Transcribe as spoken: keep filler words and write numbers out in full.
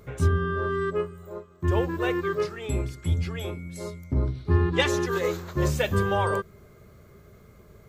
Don't let your dreams be dreams. Yesterday is said tomorrow.